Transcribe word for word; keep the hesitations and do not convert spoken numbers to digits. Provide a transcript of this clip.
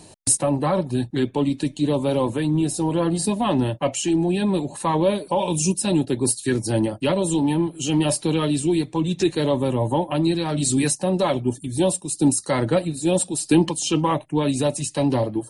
standardy polityki rowerowej nie są realizowane, a przyjmujemy uchwałę o odrzuceniu tego stwierdzenia. Ja rozumiem, że miasto realizuje politykę rowerową, a nie realizuje standardów i w związku z tym skarga i w związku z tym potrzeba aktualizacji standardów.